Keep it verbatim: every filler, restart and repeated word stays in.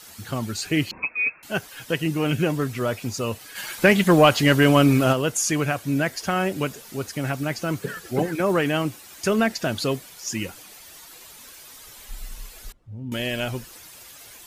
conversation that can go in a number of directions. So thank you for watching, everyone. Uh, let's see what happens next time. What What's going to happen next time? Won't know right now until next time. So see ya. Oh, man, I hope...